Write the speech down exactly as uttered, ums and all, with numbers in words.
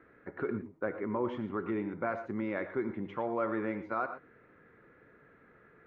I couldn't, like, emotions were getting the best of me. I couldn't control everything. So I,